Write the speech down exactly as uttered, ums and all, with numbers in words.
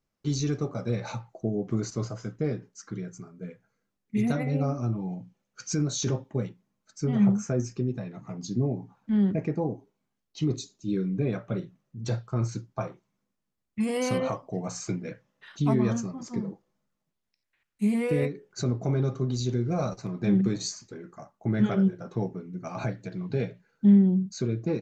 煮汁とかで発酵をブーストさせて作るやつなんで、見た目があの普通の白っぽい、普通の白菜漬けみたいな感じの、うん、だけど、キムチっていうんで、やっぱり若干酸っぱい、その発酵が進んでっていうやつなんですけど、で、その米のとぎ汁が、そのでんぷん質というか、米から出た糖分が入ってるので、うん、それで